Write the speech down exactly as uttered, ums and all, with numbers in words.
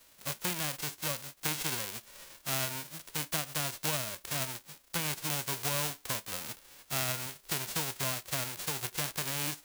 I think that just like visually, um, it, that does work. Um, I think it's more of a world problem um, than sort of like um, sort of a Japanese